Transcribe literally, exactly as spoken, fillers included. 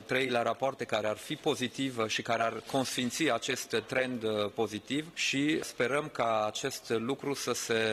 treilea rapoarte care ar fi pozitivă și care ar consfinți acest trend pozitiv și sperăm ca acest lucru să se